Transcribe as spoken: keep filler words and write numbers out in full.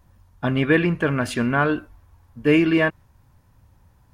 A nivel internacional, Dalian